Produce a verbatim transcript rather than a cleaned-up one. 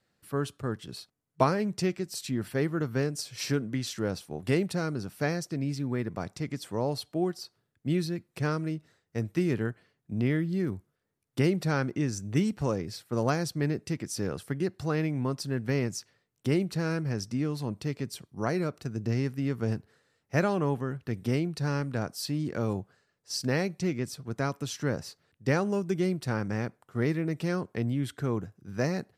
First purchase. Buying tickets to your favorite events shouldn't be stressful. Game Time is a fast and easy way to buy tickets for all sports, music, comedy, and theater near you. Game Time is the place for the last-minute ticket sales. Forget planning months in advance. Game Time has deals on tickets right up to the day of the event. Head on over to game time dot co. Snag tickets without the stress. Download the Game Time app, create an account, and use code THAT